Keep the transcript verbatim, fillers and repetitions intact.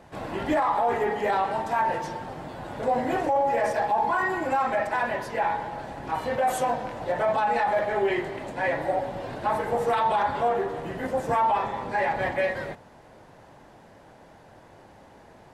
If you are all you be on talent, the one me more yes, or mining number talent here. I feel that song, the Babani have a way, I am more. Nothing for Fraba, Lord, the people Fraba, I am a